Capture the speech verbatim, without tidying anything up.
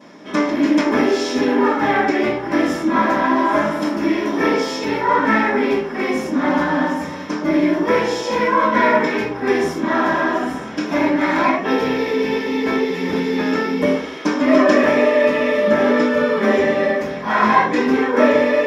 We wish you a Merry Christmas. We wish you a Merry Christmas. We wish you a Merry Christmas and a Happy New Year. A Happy New Year.